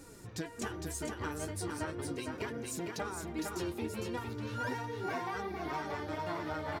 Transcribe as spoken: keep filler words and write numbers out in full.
Tanzen alle zusammen den ganzen Tag bis tief in die Nacht.